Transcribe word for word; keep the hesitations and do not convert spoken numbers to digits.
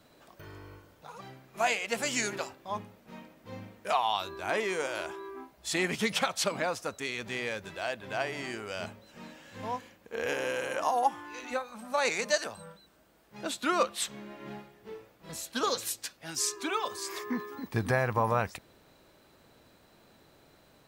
Vad är det för djur då? Ja, ja det är ju... Se vilken katt som helst att det är det, det där. Det där är ju... Ja. Uh, ja. ja. Vad är det då? En struts. En strust? En strust? Det där var verkligen...